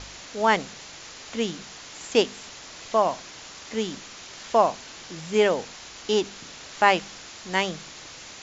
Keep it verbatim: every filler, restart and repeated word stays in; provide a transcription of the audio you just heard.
one, three, six, four, three, four, zero, eight, five, nine.